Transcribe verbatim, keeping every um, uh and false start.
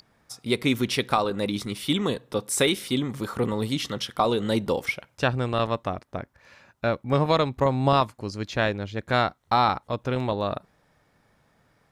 який ви чекали на різні фільми, то цей фільм ви хронологічно чекали найдовше. Тягне на «Аватар», так. Ми говоримо про «Мавку», звичайно ж, яка, а, отримала